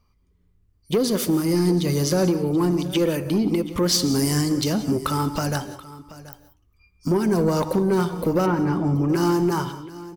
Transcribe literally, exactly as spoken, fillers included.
Joseph Mayanja yazaalibwa omwami Gerard ne Prosy Mayanja mu Kampala. Mwana wa kuna ku baana omunaana